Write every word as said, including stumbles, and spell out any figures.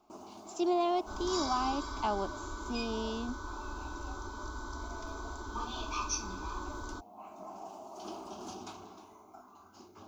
Similarity-wise, I would say